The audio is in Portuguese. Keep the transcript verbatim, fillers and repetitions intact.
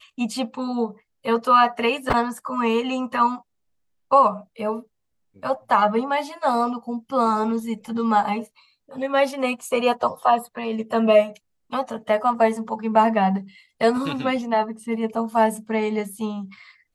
E, tipo, eu tô há três anos com ele, então, pô, eu, eu tava imaginando com planos e tudo mais. Eu não imaginei que seria tão fácil pra ele também. Eu tô até com a voz um pouco embargada. Eu não imaginava que seria tão fácil pra ele assim